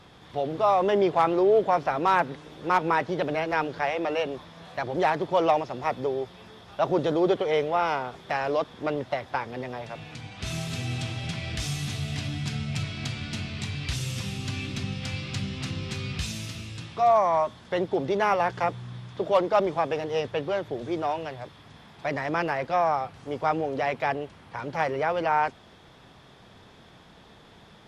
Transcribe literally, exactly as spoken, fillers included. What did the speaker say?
ผมก็ไม่มีความรู้ความสามารถมากมายที่จะไปแนะนำใครให้มาเล่นแต่ผมอยากให้ทุกคนลองมาสัมผัสดูแล้วคุณจะรู้ด้วยตัวเองว่าแต่รถมันแตกต่างกันยังไงครับก็เป็นกลุ่มที่น่ารักครับทุกคนก็มีความเป็นกันเองเป็นเพื่อนฝูงพี่น้องกันครับไปไหนมาไหนก็มีความห่วงใยกันถามถ่ายระยะเวลา